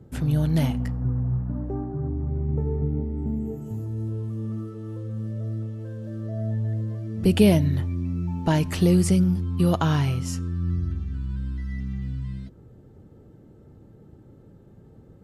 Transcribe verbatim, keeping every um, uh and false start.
from your neck. Begin by closing your eyes.